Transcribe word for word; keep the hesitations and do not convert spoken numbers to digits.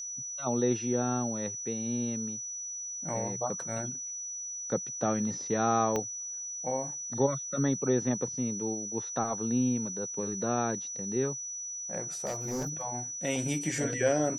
Então, Legião, R P M, Ó, é, Capital, bacana. Capital Inicial. Ó, Gosto também, por exemplo, assim, do Gustavo Lima, da atualidade, entendeu? é, Gustavo Lima é Eu, bom. Henrique e é, Juliano